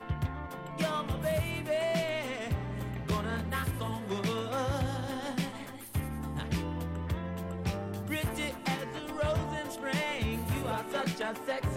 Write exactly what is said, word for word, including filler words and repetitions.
You're my baby, gonna knock on wood. Pretty as a rose in spring, you are such a sexy